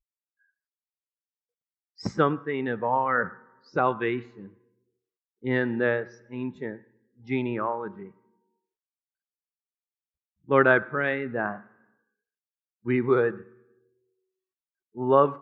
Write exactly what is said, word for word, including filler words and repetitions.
something of our salvation in this ancient genealogy. Lord, I pray that we would love